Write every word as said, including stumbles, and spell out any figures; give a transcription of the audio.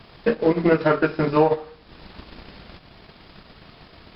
Unten ist halt ein bisschen so,